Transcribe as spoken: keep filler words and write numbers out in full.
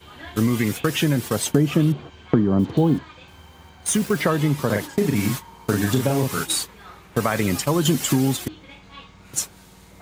removing friction and frustration for your employees, supercharging productivity for your developers, providing intelligent tools for